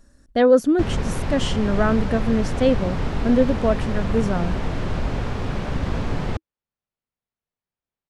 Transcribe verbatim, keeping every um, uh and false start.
There was much discussion around the governor's table under the portrait of the Tsar.